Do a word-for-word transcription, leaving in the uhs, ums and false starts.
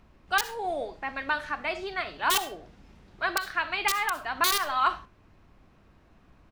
ก็ถูกแต่มันบังคับได้ที่ไหนเล่ามันบังคับไม่ได้หรอกจะบ้าเหรอ